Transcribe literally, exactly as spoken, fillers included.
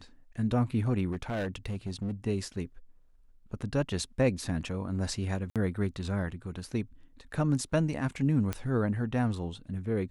and Don Quixote retired to take his midday sleep. But the Duchess begged Sancho, unless he had a very great desire to go to sleep, to come and spend the afternoon with her and her damsels in a very